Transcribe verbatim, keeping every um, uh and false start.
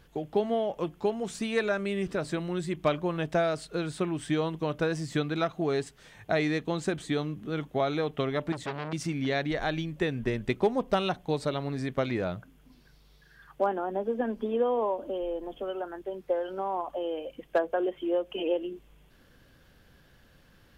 ¿Cómo, cómo sigue la administración municipal con esta resolución, con esta decisión de la juez ahí de Concepción, del cual le otorga prisión domiciliaria al intendente? ¿Cómo están las cosas en la municipalidad? Bueno, en ese sentido, eh, nuestro reglamento interno eh, está establecido que el